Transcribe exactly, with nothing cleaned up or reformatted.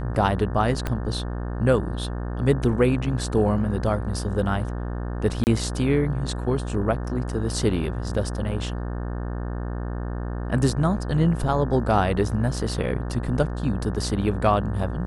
guided by his compass, knows, amid the raging storm and the darkness of the night, that he is steering his course directly to the city of his destination. And is not an infallible guide as necessary to conduct you to the city of God in heaven?